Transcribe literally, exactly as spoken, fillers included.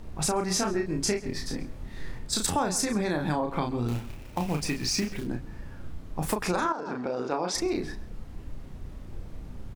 Og så var det sådan lidt en teknisk ting. Så tror jeg simpelthen, at han var kommet over til disciplene og forklarede dem, hvad der var sket.